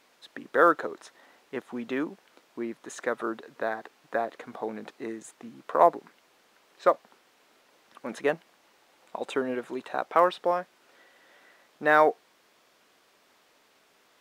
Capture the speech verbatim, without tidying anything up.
be barcodes. If we do, we've discovered that that component is the problem. So, once again, alternatively tap power supply. Now,